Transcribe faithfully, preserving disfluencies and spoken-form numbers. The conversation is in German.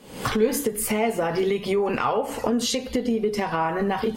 löste Caesar die Legion auf und schickte die Veteranen nach Italien.